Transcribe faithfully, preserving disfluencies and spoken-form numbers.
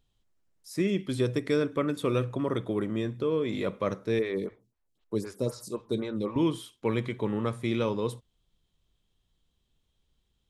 Sí, pues ya te queda el panel solar como recubrimiento y aparte, pues estás obteniendo luz. Ponle que con una fila o dos